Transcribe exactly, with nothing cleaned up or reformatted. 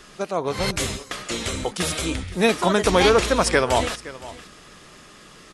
方はご存知、お気づきね、コメントもいろいろ来てますけども、